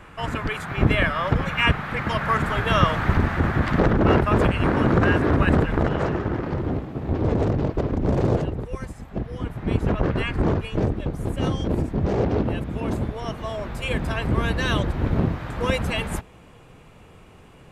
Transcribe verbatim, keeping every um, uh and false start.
Also reach me there. I'll only add people I personally know. I'll talk to anyone who has a question. And of course, for more information about the national games themselves, and of course, if you want to volunteer, time's running out. twenty ten